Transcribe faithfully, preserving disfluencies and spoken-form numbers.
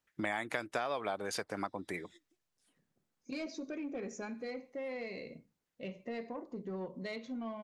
Me ha encantado hablar de ese tema contigo. Sí, es súper interesante este, este deporte. Yo, de hecho, no,